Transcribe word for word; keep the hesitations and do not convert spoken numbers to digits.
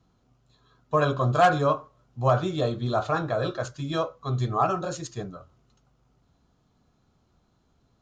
Por el contrario, Boadilla y Vilafranca del Castillo continuaron resistiendo.